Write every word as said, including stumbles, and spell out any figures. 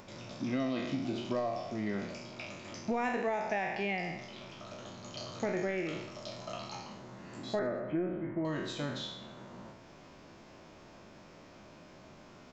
You normally keep this broth for your... We'll add the broth back in for the gravy. Or just before it starts